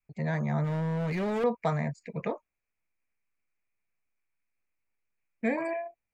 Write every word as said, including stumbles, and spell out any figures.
って何あのーヨーロッパのやつってこと？えー、